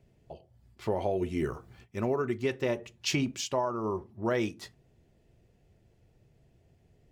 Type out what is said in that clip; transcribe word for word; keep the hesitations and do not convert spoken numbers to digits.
for a whole year. In order to get that cheap starter rate,